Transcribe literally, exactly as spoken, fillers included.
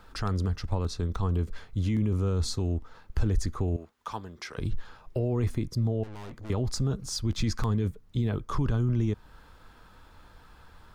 transmetropolitan kind of universal political commentary, or if it's more like The Ultimates, which is kind of, you know, could only